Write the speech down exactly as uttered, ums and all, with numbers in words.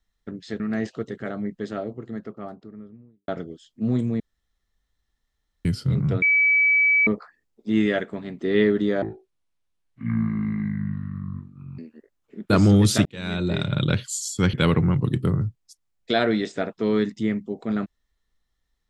Ser una discoteca era muy pesado porque me tocaban turnos muy largos, muy, muy. Eso. Entonces, lidiar con gente ebria, y La pues estar música, la, pendiente, la, la, la broma un poquito. claro, y estar todo el tiempo con la